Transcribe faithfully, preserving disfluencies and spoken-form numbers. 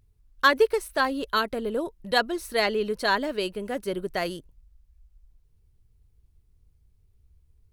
అధిక స్థాయి ఆటలలో, డబుల్స్ ర్యాలీలు చాలా వేగంగా జరుగుతాయి.